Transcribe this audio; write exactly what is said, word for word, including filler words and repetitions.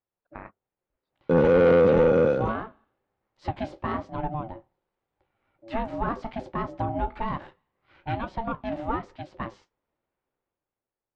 Euh... Tu vois ce qui se passe dans le monde. Tu vois ce qui se passe dans nos cœurs. Et non seulement ils voient ce qui se passe,